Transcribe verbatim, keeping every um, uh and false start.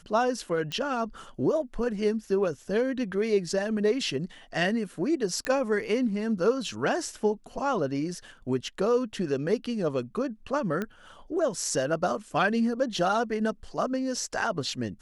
applies for a job, we'll put him through a third-degree examination, and if we discover in him those restful qualities which go to the making of a good plumber, we'll set about finding him a job in a plumbing establishment.